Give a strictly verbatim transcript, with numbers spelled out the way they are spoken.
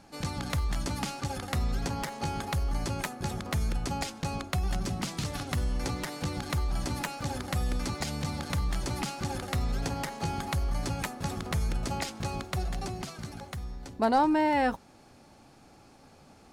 به نام